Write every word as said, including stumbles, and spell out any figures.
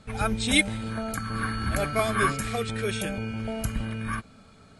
I'm cheap, and I found this couch cushion.